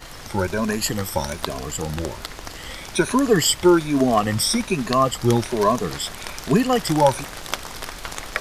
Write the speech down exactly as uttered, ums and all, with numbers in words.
for a donation of five dollars or more. To further spur you on in seeking God's will for others, we'd like to offer